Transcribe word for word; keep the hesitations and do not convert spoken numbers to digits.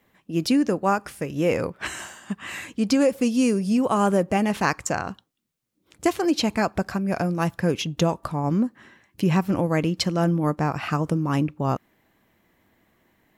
You do the work for you. You do it for you. You are the benefactor. Definitely check out become your own life coach dot com if you haven't already to learn more about how the mind works.